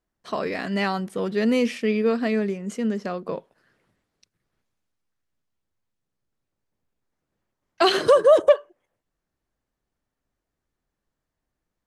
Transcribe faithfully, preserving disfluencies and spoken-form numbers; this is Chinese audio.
草原那样子，我觉得那是一个很有灵性的小狗。